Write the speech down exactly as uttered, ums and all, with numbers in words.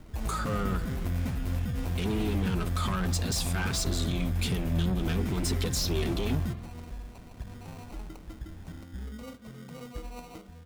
Cur any amount of cards as fast as you can mill them out once it gets to the end game.